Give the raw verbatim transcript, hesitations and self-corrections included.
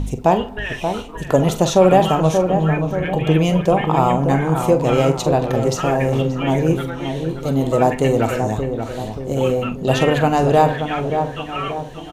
municipal, y con estas obras damos un cumplimiento a un anuncio que había hecho la alcaldesa de Madrid en el debate de la ciudad. Eh, las obras van a durar